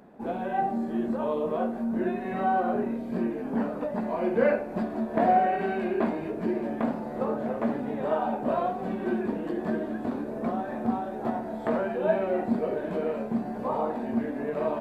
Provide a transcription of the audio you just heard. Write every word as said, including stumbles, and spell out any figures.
Sensiz ağlar dünya içinde. Haydi! Hey! Koca dünya söyle söyle. Baki dünya.